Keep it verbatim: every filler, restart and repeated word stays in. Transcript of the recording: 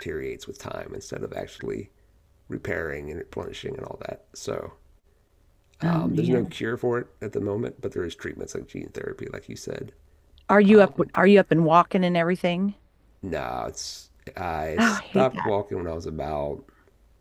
deteriorates with time instead of actually repairing and replenishing and all that. So um, um, there's yeah. no cure for it at the moment, but there is treatments like gene therapy, like you said. Are you um, up? Are you up and walking and everything? No, it's I oh, stopped I walking when I was about